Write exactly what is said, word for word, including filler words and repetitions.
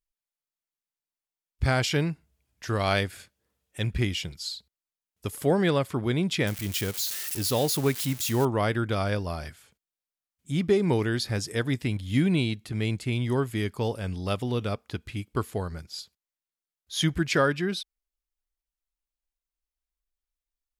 Passion, drive, and patience. The formula for winning championships is also what keeps your ride or die alive. eBay Motors has everything you need to maintain your vehicle and level it up to peak performance. Superchargers,